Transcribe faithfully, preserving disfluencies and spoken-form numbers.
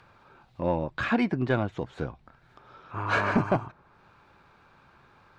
어, 칼이 등장할 수 없어요. 아...